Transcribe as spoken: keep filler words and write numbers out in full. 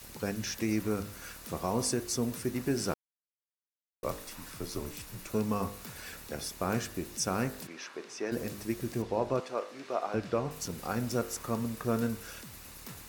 Brennstäbe, Voraussetzung für die Beseitigung der aktiv verseuchten Trümmer. Das Beispiel zeigt, wie speziell entwickelte Roboter überall dort zum Einsatz kommen können,